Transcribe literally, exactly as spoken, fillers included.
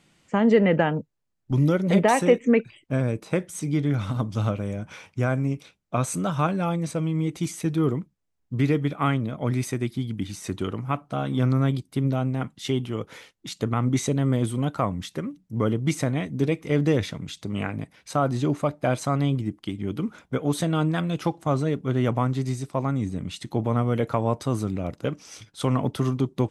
Sence neden? Bunların E, dert hepsi etmek. evet hepsi giriyor abla araya. Yani aslında hala aynı samimiyeti hissediyorum. Birebir aynı o lisedeki gibi hissediyorum. Hatta yanına gittiğimde annem şey diyor, işte ben bir sene mezuna kalmıştım. Böyle bir sene direkt evde yaşamıştım yani. Sadece ufak dershaneye gidip geliyordum. Ve o sene annemle çok fazla böyle yabancı dizi falan izlemiştik. O bana böyle kahvaltı hazırlardı. Sonra otururduk